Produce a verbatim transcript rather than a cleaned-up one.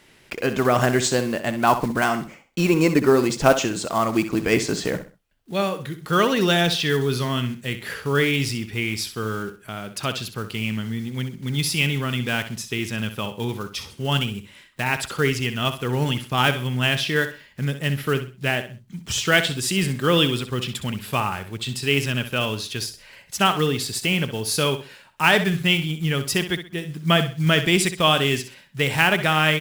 uh, Darrell Henderson and Malcolm Brown eating into Gurley's touches on a weekly basis here. Well, Gurley last year was on a crazy pace for uh, touches per game. I mean, when when you see any running back in today's N F L over twenty, that's crazy enough. There were only five of them last year. And the, and for that stretch of the season, Gurley was approaching twenty-five, which in today's N F L is just, it's not really sustainable. So I've been thinking, you know, typical, my, my basic thought is they had a guy